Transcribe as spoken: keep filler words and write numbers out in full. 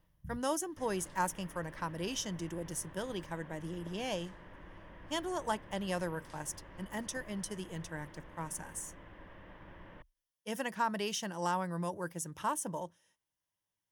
From those employees asking for an accommodation due to a disability covered by the A D A, handle it like any other request and enter into the interactive process. If an accommodation allowing remote work is impossible,